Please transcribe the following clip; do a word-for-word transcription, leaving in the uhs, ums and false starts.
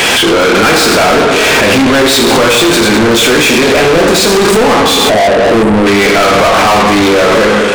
uh, nice about it, and he raised some questions, his administration did, and led to some reforms, uh, about how the uh,